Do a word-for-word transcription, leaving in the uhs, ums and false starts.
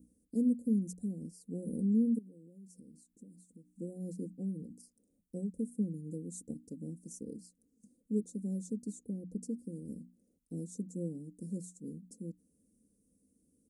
In the Queen's palace were innumerable waiters dressed with a variety of ornaments, all performing their respective offices, which if I should describe particularly, I should draw out the history to it.